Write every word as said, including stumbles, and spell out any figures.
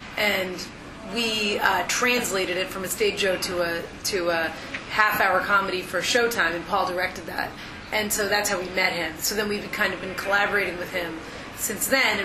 and we uh, translated it from a stage show to a to a half-hour comedy for Showtime, and Paul directed that. And so that's how we met him. So then we've kind of been collaborating with him since then.